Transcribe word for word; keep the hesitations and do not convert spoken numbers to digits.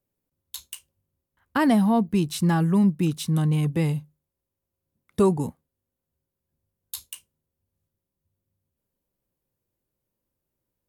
Aneho Beach na Loon Beach nọ n'ebe Togo.